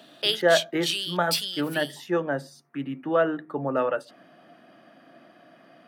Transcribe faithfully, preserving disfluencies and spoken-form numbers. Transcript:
O sea, es más que una acción espiritual como la oración.